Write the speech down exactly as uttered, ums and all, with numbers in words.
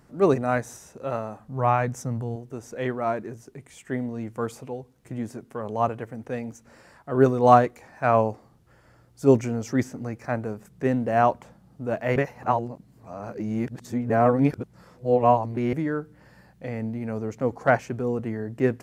Really nice uh, ride cymbal. This A-Ride is extremely versatile. Could use it for a lot of different things. I really like how Zildjian has recently kind of thinned out the A uh, behavior, and you know there's no crashability or give